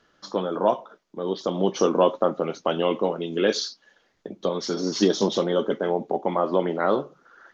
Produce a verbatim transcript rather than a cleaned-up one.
con el rock. Me gusta mucho el rock tanto en español como en inglés. Entonces sí es un sonido que tengo un poco más dominado.